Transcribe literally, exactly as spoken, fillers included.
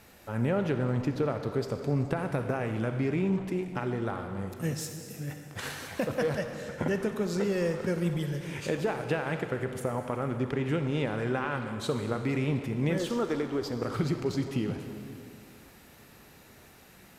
Anni oggi abbiamo intitolato questa puntata Dai labirinti alle lame. Eh sì, detto così è terribile. Eh già, già, anche perché stavamo parlando di prigionia, le lame, insomma i labirinti, nessuna delle due sembra così positiva.